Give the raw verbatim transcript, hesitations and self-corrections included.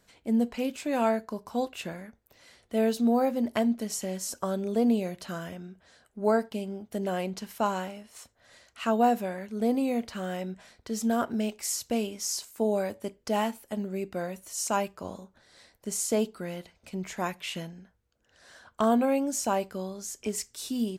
In the patriarchal culture, there is more of an emphasis on linear time, working the nine to five. However, linear time does not make space for the death and rebirth cycle, the sacred contraction. Honoring cycles is key